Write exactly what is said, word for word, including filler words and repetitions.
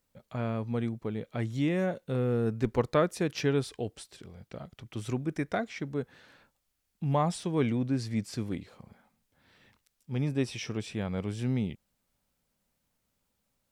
в Маріуполі, а є е, депортація через обстріли. Так? Тобто зробити так, щоб масово люди звідси виїхали. Мені здається, що росіяни розуміють,